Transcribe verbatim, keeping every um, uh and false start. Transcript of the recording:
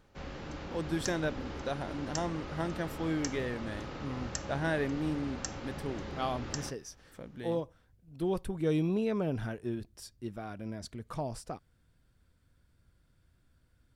Och du kände att det här, han, han kan få ur grejer med mig. Mm. Det här är min metod. Ja, precis. För att bli... Och då tog jag ju med mig den här ut i världen när jag skulle casta.